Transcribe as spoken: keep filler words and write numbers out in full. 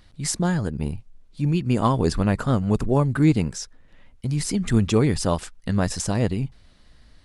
You smile at me. You meet me always when I come with warm greetings, and you seem to enjoy yourself in my society.